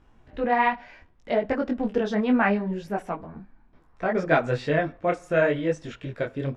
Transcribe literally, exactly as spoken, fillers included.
które tego typu wdrożenie mają już za sobą. Tak, zgadza się. W Polsce jest już kilka firm,